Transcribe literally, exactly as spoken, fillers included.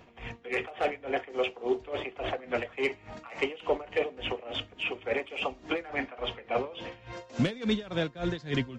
pero está sabiendo elegir los productos y está sabiendo elegir aquellos comercios donde sus, sus derechos son plenamente respetados. Medio millar de alcaldes, agricultores